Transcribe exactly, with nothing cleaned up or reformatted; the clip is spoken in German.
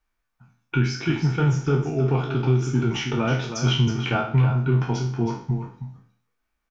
Durchs Küchenfenster beobachtete sie den Streit zwischen dem Gärtner und dem Postboten.